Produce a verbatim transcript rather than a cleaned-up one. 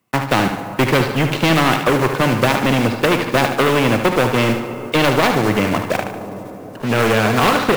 halftime, because you cannot overcome that many mistakes that early in a football game in a rivalry game like that. No, yeah, and honestly,